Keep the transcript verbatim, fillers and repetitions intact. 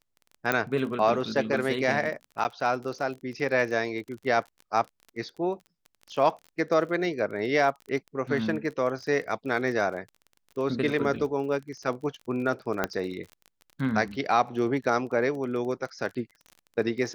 है ना। बिल्कुल और बिल्कुल उस चक्कर बिल्कुल में सही क्या कह रहे है, आप साल दो साल पीछे रह जाएंगे, क्योंकि आप आप इसको शौक के तौर पे नहीं कर रहे हैं, ये आप एक हैं। प्रोफेशन हम्म। के तौर से अपनाने जा रहे हैं। तो उसके लिए बिल्कुल मैं तो बिल्कुल। कहूंगा कि सब कुछ उन्नत होना चाहिए, हम्म। ताकि आप जो भी काम करें वो लोगों तक सटीक तरीके से